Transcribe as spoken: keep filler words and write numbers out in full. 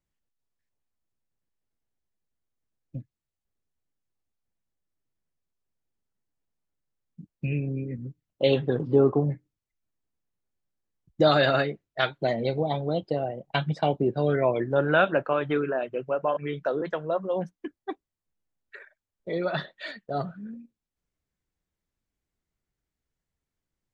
Ừ, em từ đưa cũng trời ơi đặt bàn em cũng ăn quá trời, ăn xong thì thôi rồi lên lớp là coi như là nhận quả bom nguyên tử ở trong lớp luôn. Em ạ. Trời,